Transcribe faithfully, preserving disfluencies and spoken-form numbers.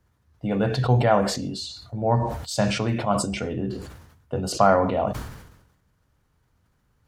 The elliptical galaxies are more centrally concentrated than the spiral galaxies.